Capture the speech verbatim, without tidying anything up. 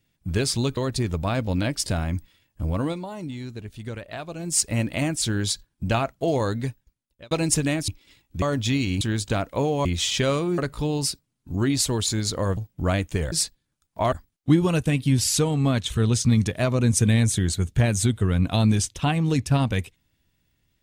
This look forward to the Bible next time. I want to remind you that if you go to evidence and answers dot org, Evidence and Answers, the R G answers dot org, shows, articles, resources are right there. Are We want to thank you so much for listening to Evidence and Answers with Pat Zukeran on this timely topic.